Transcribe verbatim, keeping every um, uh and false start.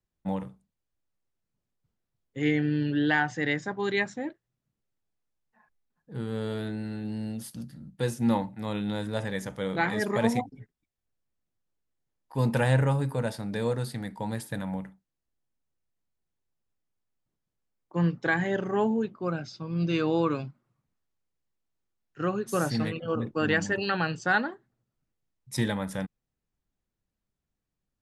Moro. Em, la cereza podría ser. Eh, pues no, no, no es la cereza, pero Traje es parecido. rojo. Con traje rojo y corazón de oro, si me comes te enamoro. Con traje rojo y corazón de oro. Rojo y Si corazón me de oro. comes te ¿Podría ser enamoro. una manzana? Sí, la manzana.